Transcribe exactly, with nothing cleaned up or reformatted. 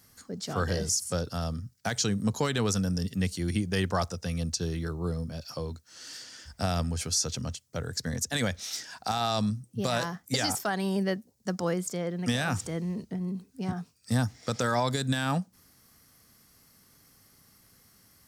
with for his. But um, actually, McCoy wasn't in the N I C U. He they brought the thing into your room at Hoag, um, which was such a much better experience. Anyway, um, yeah, but it's yeah. just funny that the boys did and the yeah. girls didn't, and yeah, yeah. But they're all good now.